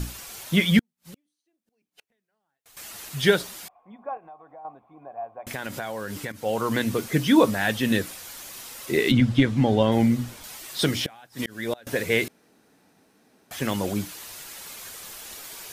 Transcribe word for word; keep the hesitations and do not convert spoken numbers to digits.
You you, you simply cannot just. You've got another guy on the team that has that kind of power in Kemp Alderman, but could you imagine if you give Malone some shots and you realize that hey, on the week?